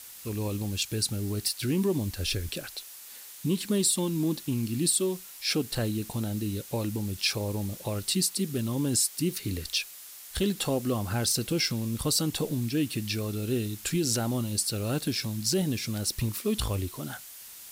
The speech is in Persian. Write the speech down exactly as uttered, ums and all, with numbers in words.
سولو آلبومش به اسم Wet Dream رو منتشر کرد. نیک میسون موند انگلیس و شد تهیه کننده ی آلبوم چهارم آرتیستی به نام استیو هیلچ. خیلی تابلو هم هر سه تاشون میخواستن تا اونجایی که جا داره توی زمان استراحتشون ذهنشون از پینک فلوید خالی کنن.